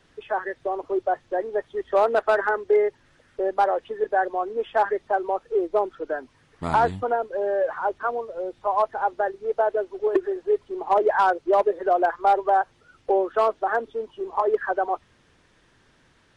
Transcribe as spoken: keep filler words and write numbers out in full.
به شهرستان خود بستری و سی و چهار نفر هم به مراکز درمانی شهر سلماس اعزام شدند. عرض کنم از همون ساعات اولیه بعد از وقوع زلزله تیم‌های ارزیاب هلال احمر و اورژانس و همچنین تیم‌های خدمات